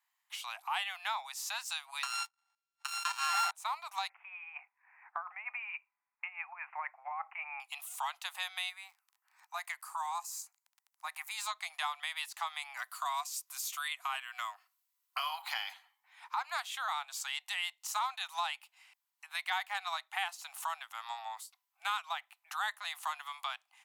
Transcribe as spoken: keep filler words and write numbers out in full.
Actually, I don't know. It says it was... It sounded like he... Or maybe it was like walking in front of him, maybe? Like across? Like if he's looking down, maybe it's coming across the street? I don't know. Okay. I'm not sure, honestly. It, it sounded like the guy kind of like passed in front of him almost. Not like directly in front of him, but